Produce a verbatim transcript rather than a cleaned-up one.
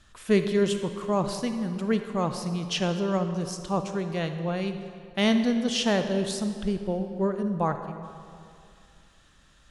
Figures were crossing and recrossing each other on this tottering gangway, and in the shadows some people were embarking.